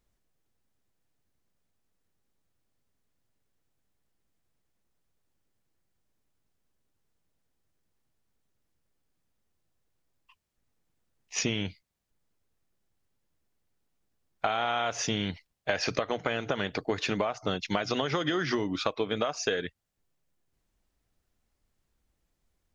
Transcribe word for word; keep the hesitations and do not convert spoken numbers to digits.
Sim. Ah, sim. Essa eu tô acompanhando também, tô curtindo bastante. Mas eu não joguei o jogo, só tô vendo a série.